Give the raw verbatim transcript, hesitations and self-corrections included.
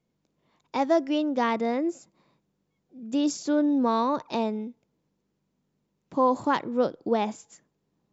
Evergreen Gardens Djitsun Mall and Poh Huat Road West